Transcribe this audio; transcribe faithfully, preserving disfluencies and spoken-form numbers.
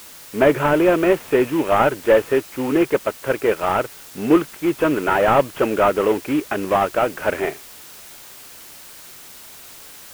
میگھالیہ میں سیجو غار جیسے چونے کے پتھر کے غار ملک کی چند نایاب چمگادڑوں کی انواع کا گھر ہیں۔